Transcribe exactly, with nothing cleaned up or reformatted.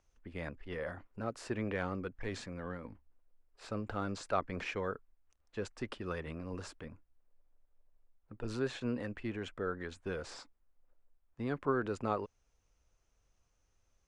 began Pierre, not sitting down but pacing the room, sometimes stopping short, gesticulating and lisping. The position in Petersburg is this. The emperor does not